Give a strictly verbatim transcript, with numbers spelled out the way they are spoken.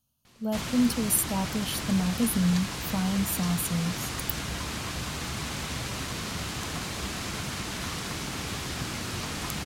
led them to establish the magazine Flying Saucers.